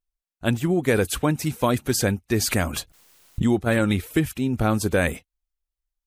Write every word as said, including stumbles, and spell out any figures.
and you will get a twenty-five percent discount. You will pay only fifteen pounds a day.